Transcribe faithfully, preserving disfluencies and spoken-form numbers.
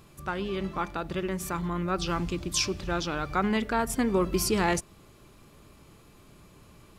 Տարի իրեն պարտադրել են սահմանված ժամկետից շուտ հրաժարական ներկայացնել, որպեսզի Հայաստան